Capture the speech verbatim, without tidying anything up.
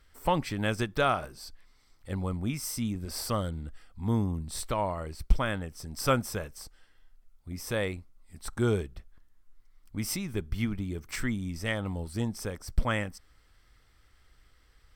function as it does. And when we see the sun, moon, stars, planets, and sunsets, we say it's good. We see the beauty of trees, animals, insects, plants.